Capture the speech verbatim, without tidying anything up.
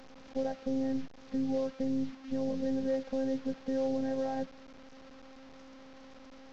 Flexing in, two working, fuel was in the clinic, but still when I arrived.